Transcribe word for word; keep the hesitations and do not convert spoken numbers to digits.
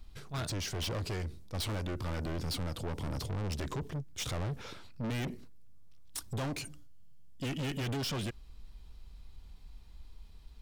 Ouais. Tu sais, je fais, OK, attention la deux, prends la deux, attention la trois, prends la trois. Je découpe, là, je travaille. Mais, donc, il y, y, y a deux choses.